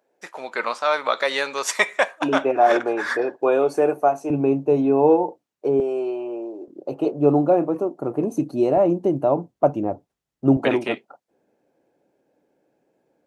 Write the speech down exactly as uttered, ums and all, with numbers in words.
Es como que no sabe, va cayéndose. Literalmente, puedo ser fácilmente yo, eh, es que yo nunca me he puesto, creo que ni siquiera he intentado patinar, nunca, Pero es nunca. que